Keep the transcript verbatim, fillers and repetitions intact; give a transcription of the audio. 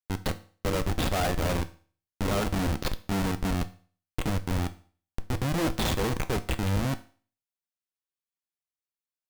whatever side of the argument you may be keeping. Isn't it so cocaine?